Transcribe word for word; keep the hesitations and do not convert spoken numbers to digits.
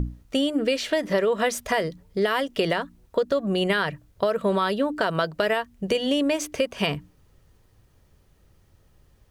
तीन विश्व धरोहर स्थल लाल किला, कुतुब मीनार और हुमायूं का मकबरा दिल्ली में स्थित हैं।